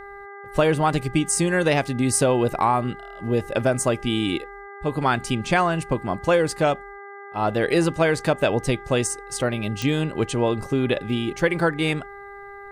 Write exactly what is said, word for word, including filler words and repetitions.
If players want to compete sooner, they have to do so with on with events like the Pokemon Team Challenge, Pokemon Players Cup. Uh, there is a Players Cup that will take place starting in June, which will include the trading card game,